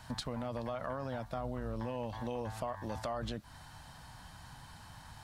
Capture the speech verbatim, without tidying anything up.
to another level. Early, I thought we were a little, little lethargic.